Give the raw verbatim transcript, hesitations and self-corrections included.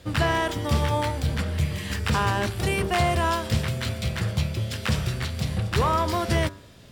Inverno arriverà, l'uomo del